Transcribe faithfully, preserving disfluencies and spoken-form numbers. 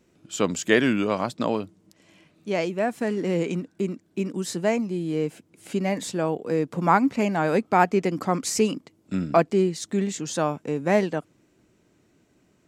som skatteyder resten af året? Ja, i hvert fald øh, en, en, en usædvanlig øh, finanslov øh, på mange planer, og jo ikke bare det, den kom sent, mm. og det skyldes jo så øh, valget.